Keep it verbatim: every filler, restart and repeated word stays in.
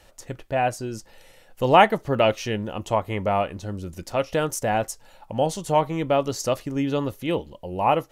tipped passes. The lack of production I'm talking about in terms of the touchdown stats. I'm also talking about the stuff he leaves on the field. A lot of